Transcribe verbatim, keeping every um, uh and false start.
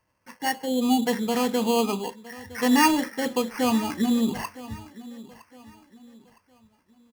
Пускати йому безбороду голову. Знаю все по всьому, не міг.